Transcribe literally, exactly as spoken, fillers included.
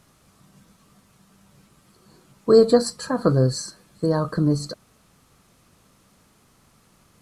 We are just travellers, the alchemist